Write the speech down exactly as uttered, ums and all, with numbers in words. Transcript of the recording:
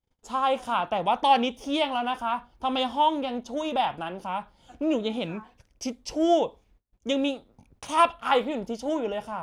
ใช่ค่ะแต่ว่าตอนนี้เที่ยงแล้วนะคะทำไมห้องยังชุยแบบนั้นคะหนูยังเห็นทิชชู่ยังมีคราบไอขึ้นทิชชู่อยู่เลยค่ะ